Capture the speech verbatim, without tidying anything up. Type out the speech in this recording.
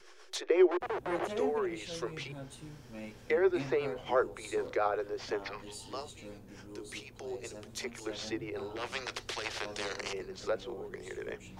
Today we're going to stories from people who share the same heartbeat as God in the sense of loving the people in a particular city and loving the place that they're in. And so that's what we're going to hear today.